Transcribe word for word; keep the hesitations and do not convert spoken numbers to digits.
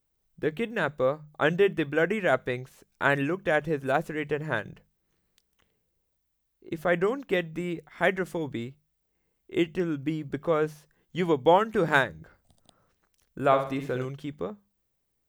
The kidnapper undid the bloody wrappings and looked at his lacerated hand. "If I don't get the hydrophoby, it'll be because you were born to hang," laughed the saloon keeper.